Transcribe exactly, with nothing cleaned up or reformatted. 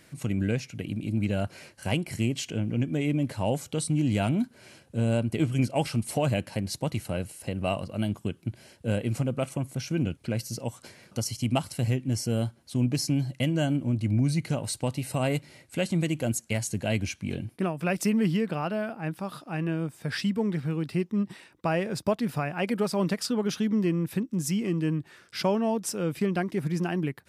von ihm löscht oder eben irgendwie da reingrätscht. Und nimmt man eben in Kauf, dass Neil Young, äh, der übrigens auch schon vorher kein Spotify-Fan war, aus anderen Gründen, äh, eben von der Plattform verschwindet. Vielleicht ist es auch, dass sich die Machtverhältnisse so ein bisschen ändern und die Musiker auf Spotify vielleicht nicht mehr die ganz erste Geige spielen. Genau, vielleicht sehen wir hier gerade einfach eine Verschiebung der Prioritäten bei Spotify. Eike, du hast auch einen Text drüber geschrieben, den finden Sie in den Shownotes. Äh, vielen Dank dir für diesen Einblick.